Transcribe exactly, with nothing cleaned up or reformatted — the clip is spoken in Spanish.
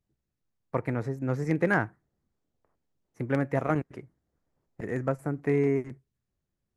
porque no se, no se siente nada, simplemente arranque. Es es bastante